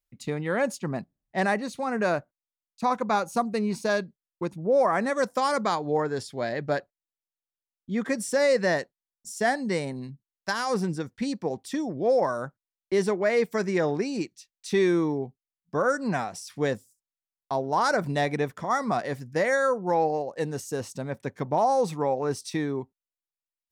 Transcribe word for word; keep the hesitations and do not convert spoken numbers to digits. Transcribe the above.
tune your instrument. And I just wanted to talk about something you said with war. I never thought about war this way, but you could say that sending thousands of people to war is a way for the elite to burden us with a lot of negative karma. If their role in the system, if the cabal's role is to